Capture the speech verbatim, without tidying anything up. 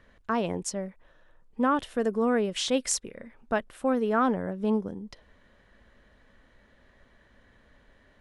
I answer, not for the glory of Shakespeare, but for the honor of England.